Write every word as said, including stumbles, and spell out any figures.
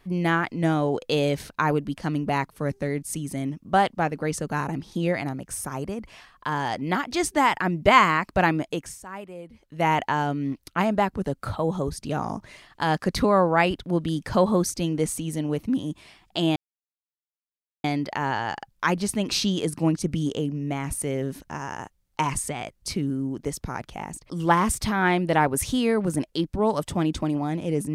not know if I would be coming back for a third season, but by the grace of God, I'm here and I'm excited. Uh, not just that I'm back, but I'm excited that um, I am back with a co-host, y'all. Uh, Katora Wright will be co-hosting this season with me, and and uh, I just think she is going to be a massive uh asset to this podcast. Last time that I was here was in April of twenty twenty-one. It is